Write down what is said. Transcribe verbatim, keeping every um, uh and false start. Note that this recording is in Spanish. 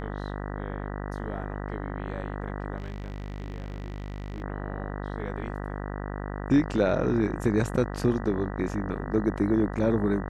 pues eh, ciudadanos que vivían ahí tranquilamente antes de que llegara el bus. Uy, no, eso sería triste. Sí, claro, se- sería hasta absurdo porque si no, lo que te digo yo, claro, por ejemplo,